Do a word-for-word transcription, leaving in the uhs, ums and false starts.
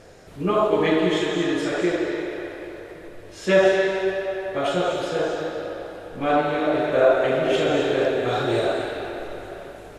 No, comme écrit chez Dieu de Saké, certes, par chaque certes, Maria est à Elisabeth Maria.